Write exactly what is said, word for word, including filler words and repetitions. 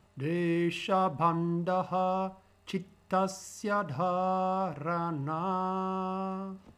Deshabandha chittasya dharana.